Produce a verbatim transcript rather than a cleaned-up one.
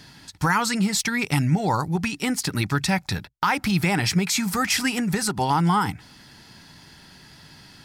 Browsing history and more will be instantly protected. IPVanish makes you virtually invisible online.